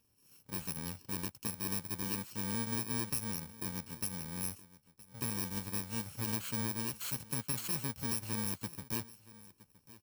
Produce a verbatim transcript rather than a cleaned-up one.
Désormais, le lecteur de l'œuvre de Ian Fleming ne roule plus même au lieu du bananer. Dans le livre vivre et l'éphéméride, certains passages ont plus largement été coupés.